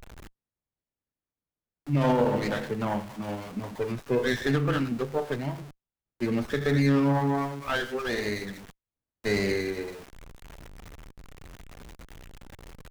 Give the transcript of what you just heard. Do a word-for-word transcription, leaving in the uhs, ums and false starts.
No, mira que no, no, no conozco. Es que yo con el mundo Pokémon, digamos que he tenido algo de, de